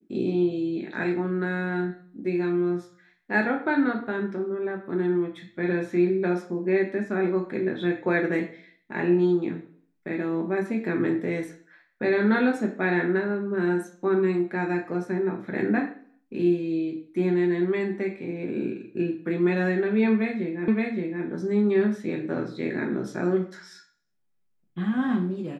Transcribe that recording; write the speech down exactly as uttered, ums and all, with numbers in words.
y alguna, digamos, la ropa no tanto, no la ponen mucho, pero sí los juguetes o algo que les recuerde al niño, pero básicamente eso. Pero no lo separan, nada más ponen cada cosa en la ofrenda y tienen en mente que el, el primero de noviembre llegan, llegan los niños y el dos llegan los adultos. Ah, mira,